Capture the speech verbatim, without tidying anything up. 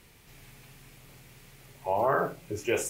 R is just